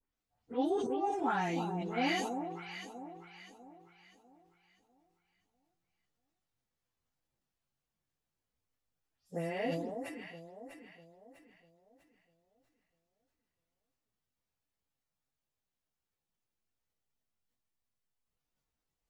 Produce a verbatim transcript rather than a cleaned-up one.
Tudo online, né? Sério?